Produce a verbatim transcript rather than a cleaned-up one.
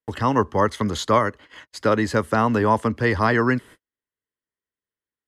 counterparts from the start. Studies have found they often pay higher in